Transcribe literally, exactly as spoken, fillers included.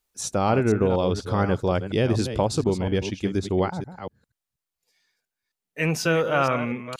started it all, I was kind of like, yeah, this is possible. Maybe I should give this a whack. And so, um,